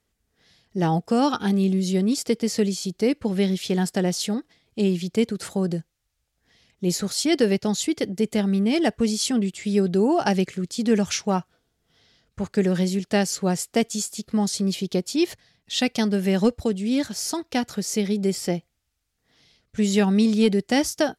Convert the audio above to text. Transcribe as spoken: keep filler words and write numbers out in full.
Là encore, un illusionniste était sollicité pour vérifier l'installation et éviter toute fraude. Les sourciers devaient ensuite déterminer la position du tuyau d'eau avec l'outil de leur choix. Pour que le résultat soit statistiquement significatif, chacun devait reproduire cent quatre séries d'essais. Plusieurs milliers de tests